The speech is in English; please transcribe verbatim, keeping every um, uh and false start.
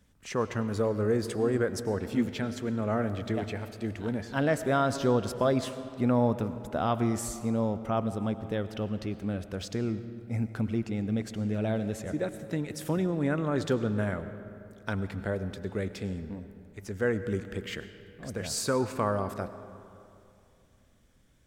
Short-term is all there is to worry about in sport. If you have a chance to win All-Ireland, you do yeah. what you have to do to win it. And let's be honest, Joe, despite, you know, the, the obvious, you know, problems that might be there with the Dublin team at the minute, they're still in, completely in the mix to win the All-Ireland this year. See, that's the thing. It's funny when we analyse Dublin now and we compare them to the great team, mm. it's a very bleak picture because oh, they're yeah. so far off that